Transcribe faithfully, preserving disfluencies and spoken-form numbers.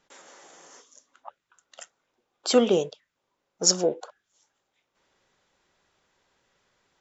тюлень звук